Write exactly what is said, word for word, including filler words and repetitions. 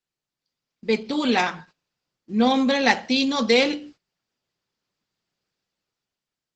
Betula, nombre latino del